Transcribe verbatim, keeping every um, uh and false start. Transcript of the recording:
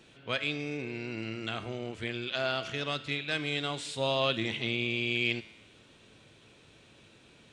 وإنه في الآخرة لمن الصالحين.